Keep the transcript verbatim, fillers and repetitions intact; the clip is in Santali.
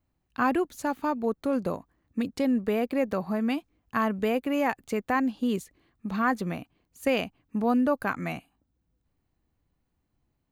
ᱟᱹᱨᱩᱵ ᱥᱟᱯᱷᱟ ᱵᱳᱛᱳᱞ ᱫᱚ ᱢᱤᱫᱴᱟᱝ ᱵᱮᱜ ᱨᱮ ᱫᱚᱦᱚᱭ ᱢᱮ ᱟᱨ ᱵᱮᱜ ᱨᱮᱭᱟᱜ ᱪᱮᱛᱟᱱ ᱦᱤᱸᱥ ᱵᱷᱟᱸᱡᱽ ᱢᱮ ᱥᱮ ᱵᱚᱱᱫᱚ ᱠᱟᱜ ᱢᱮ ᱾